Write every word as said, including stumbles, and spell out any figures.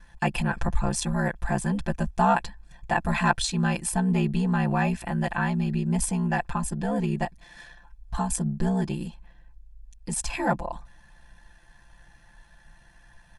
I cannot propose to her at present, but the thought that perhaps she might someday be my wife, and that I may be missing that possibility, that possibility is terrible.